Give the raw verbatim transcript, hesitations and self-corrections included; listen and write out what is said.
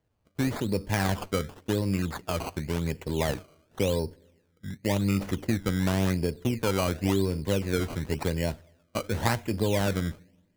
piece of the past that still needs us to bring it to light. So one needs to keep in mind that people like you and President Virginia uh, have to go out and